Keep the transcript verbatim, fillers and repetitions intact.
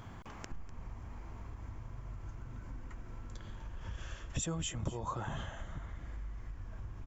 все очень плохо.